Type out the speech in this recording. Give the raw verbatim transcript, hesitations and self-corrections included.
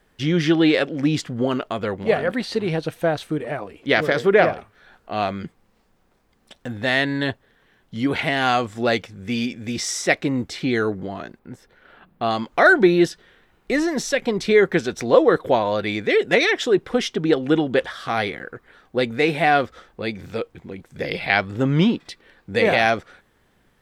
usually at least one other one. Yeah, every city has a fast food alley. Yeah, fast food alley. Yeah. Um, and then you have like the the second tier ones. Um, Arby's isn't second tier because it's lower quality. They they actually push to be a little bit higher. Like they have like the like they have the meat. They yeah. have